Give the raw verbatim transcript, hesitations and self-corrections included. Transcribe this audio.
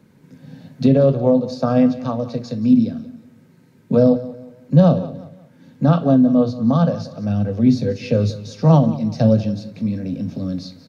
Ditto the world of science, politics, and media. Well, no, not when the most modest amount of research shows strong intelligence community influence